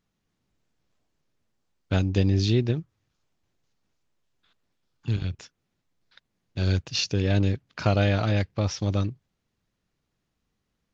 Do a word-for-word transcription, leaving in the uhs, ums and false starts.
Ben denizciydim. Evet. Evet işte yani karaya ayak basmadan